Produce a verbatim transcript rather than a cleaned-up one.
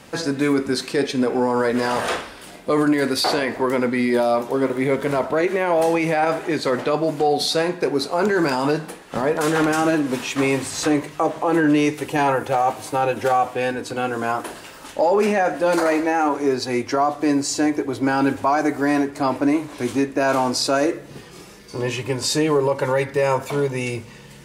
has to do with this kitchen that we're on right now. Over near the sink, we're going to be uh, we're going to be hooking up. Right now, all we have is our double bowl sink that was undermounted. All right, undermounted, which means sink up underneath the countertop. It's not a drop-in; it's an undermount. All we have done right now is a drop-in sink that was mounted by the Granite Company. They did that on site, and as you can see, we're looking right down through the